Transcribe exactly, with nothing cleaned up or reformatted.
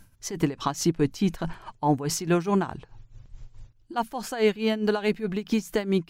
C'étaient les principaux titres. En voici le journal. La force aérienne de la République islamique